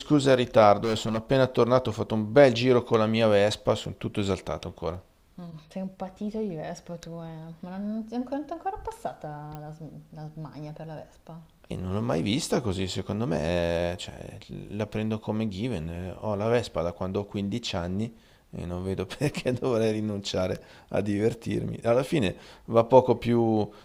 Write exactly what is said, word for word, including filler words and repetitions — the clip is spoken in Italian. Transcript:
Scusa il ritardo, eh, sono appena tornato, ho fatto un bel giro con la mia Vespa, sono tutto esaltato ancora. Mm, sei un patito di Vespa tu, eh. Ma non ti è ancora, ti è ancora passata la, sm- la smania per la Vespa? E non l'ho mai vista così, secondo me, eh, cioè, la prendo come given. eh. Ho la Vespa da quando ho quindici anni e non vedo perché dovrei rinunciare a divertirmi. Alla fine va poco più